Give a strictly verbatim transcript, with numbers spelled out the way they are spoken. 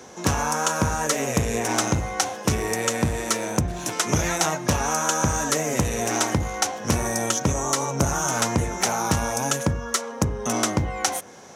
Balear, yeah. Мы на Балиях, между нами кайф.